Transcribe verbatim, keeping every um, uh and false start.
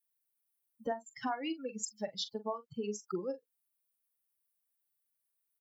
Does Curry Mixed Vegetable taste good?